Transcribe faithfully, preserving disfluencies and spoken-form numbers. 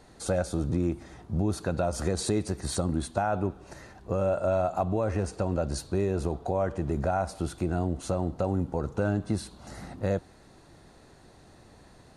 processos de busca das receitas que são do Estado, a boa gestão da despesa, o corte de gastos que não são tão importantes.